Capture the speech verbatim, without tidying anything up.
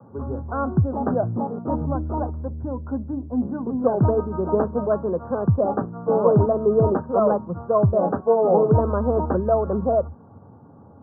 I'm serious. This much flex appeal could be injurious. So baby, the dancer wasn't a contest. You ain't let me any clothes. I'm like, what's so bad for? Won't let my hands below them hips.